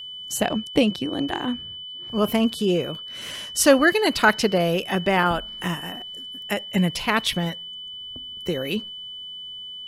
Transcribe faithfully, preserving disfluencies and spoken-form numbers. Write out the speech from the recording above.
So thank you, Linda. Well, thank you. So we're going to talk today about uh, a, an attachment theory.